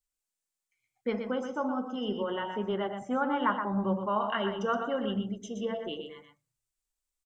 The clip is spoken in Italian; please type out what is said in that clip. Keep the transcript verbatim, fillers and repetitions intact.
Per questo motivo la federazione la convocò ai Giochi olimpici di Atene.